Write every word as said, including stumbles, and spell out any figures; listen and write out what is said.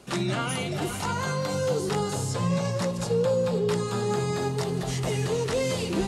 If I lose myself tonight, it'll be